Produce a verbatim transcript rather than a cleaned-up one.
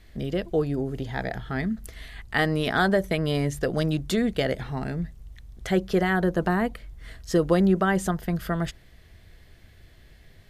need it or you already have it at home. And the other thing is that when you do get it home, take it out of the bag. So when you buy something from a